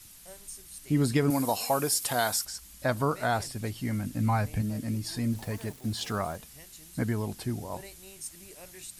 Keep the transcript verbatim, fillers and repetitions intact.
He was given one of the hardest tasks ever asked of a human, in my opinion, and he seemed to take it in stride. Maybe a little too well.